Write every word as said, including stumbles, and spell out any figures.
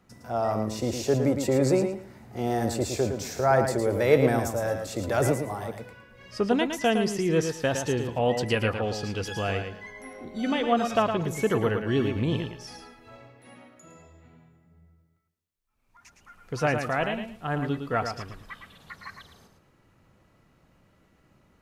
Um, she should be choosy, and she should try to evade males that she doesn't like. So the next time you see this festive, altogether wholesome display, you might want to stop and consider what it really means. For Science Friday, I'm Luke Grossman.